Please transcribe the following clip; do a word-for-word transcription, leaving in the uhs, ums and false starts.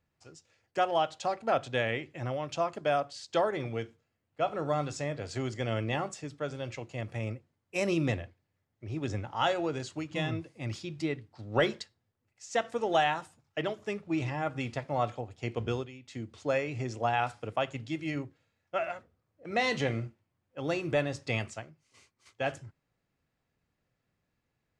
Got a lot to talk about today, and I want to talk about starting with Governor Ron DeSantis, who is going to announce his presidential campaign any minute. And he was in Iowa this weekend, mm. and he did great, except for the laugh. I don't think we have the technological capability to play his laugh, but if I could give you, uh, imagine Elaine Bennis dancing. That's